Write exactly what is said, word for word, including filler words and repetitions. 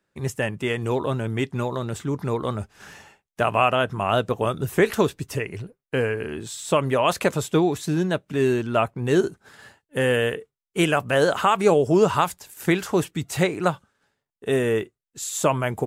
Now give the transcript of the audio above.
Afghanistan, det er nullerne, midt nullerne, slut nullerne, der var der et meget berømmet felthospital, øh, som jeg også kan forstå, siden er blevet lagt ned. Øh, eller hvad? Har vi overhovedet haft felthospitaler, øh, som man kunne